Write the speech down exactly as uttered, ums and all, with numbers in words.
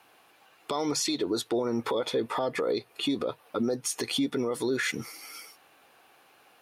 Balmaceda was born in Puerto Padre, Cuba, amidst the Cuban Revolution.